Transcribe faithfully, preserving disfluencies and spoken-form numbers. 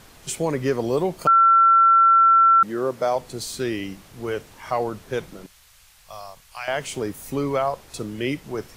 Just want to give a little context you're about to see with Howard Pittman. Uh, I actually flew out to meet with